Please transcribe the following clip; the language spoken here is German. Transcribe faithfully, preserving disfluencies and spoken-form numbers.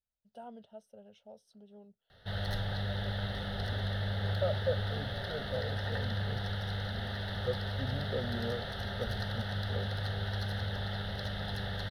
Damit hast du deine Chance zur Million. Das ist genug an mir. Das ist nicht so.